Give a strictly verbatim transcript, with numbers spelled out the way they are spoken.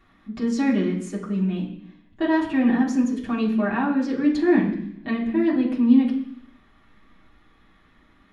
deserted its sickly mate, but after an absence of twenty-four hours it returned and apparently communicated